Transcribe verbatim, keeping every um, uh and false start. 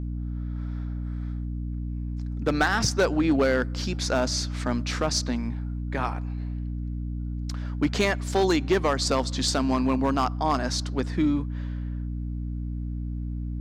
The mask that we wear keeps us from trusting God. We can't fully give ourselves to someone when we're not honest with who